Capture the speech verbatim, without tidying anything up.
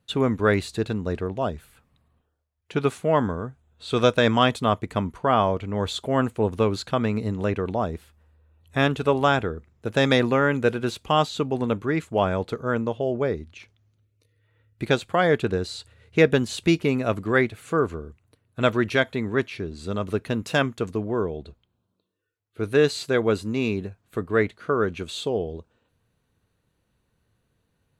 who embraced it in later life. To the former, so that they might not become proud nor scornful of those coming in later life, and to the latter, that they may learn that it is possible in a brief while to earn the whole wage. Because prior to this he had been speaking of great fervor, and of rejecting riches, and of the contempt of the world. For this there was need for great courage of soul,